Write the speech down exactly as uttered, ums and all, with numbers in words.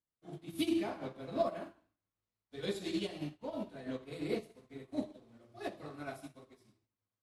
justifica o perdona, pero eso iría en contra de lo que Él es, porque Él es justo, no lo puedes perdonar así porque sí.